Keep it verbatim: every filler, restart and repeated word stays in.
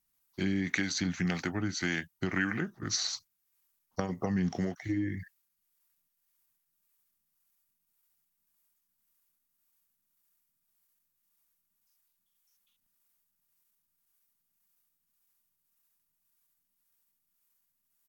eh, que si el final te parece terrible, pues ta- también como que